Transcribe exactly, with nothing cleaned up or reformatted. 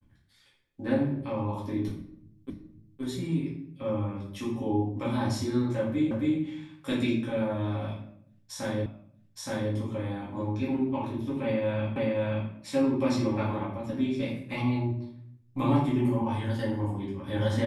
Dan eh, waktu itu sih eh, cukup berhasil, tapi tapi ketika saya saya tuh kayak mungkin waktu itu tuh kayak kayak saya lupa sih bang karena apa, tapi kayak pengen banget jadi perokok, akhirnya saya ngerokok gitu. Akhirnya saya